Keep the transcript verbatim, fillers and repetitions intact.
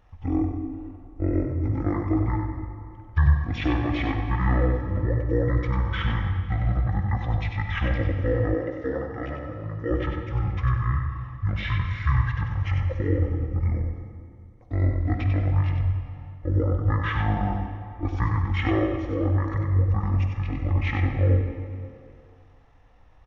the uh, and then I, I did do a side-by-side video for the one bonding table showing a little bit of difference. It shows on the phone how the phone it doesn't, but when you watch it through the T V, you'll see a huge difference in the quality of the video. Uh, that's another reason I wanted to make sure I figured this out before I make any more videos, because like I said, I know